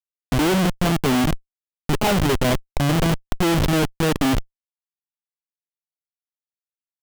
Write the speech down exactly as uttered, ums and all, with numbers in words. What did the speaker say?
doing something positive.